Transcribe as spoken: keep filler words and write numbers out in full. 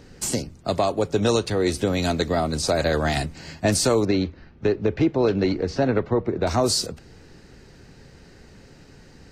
about what the military is doing on the ground inside Iran. And so the, the, the people in the Senate appropriate, the House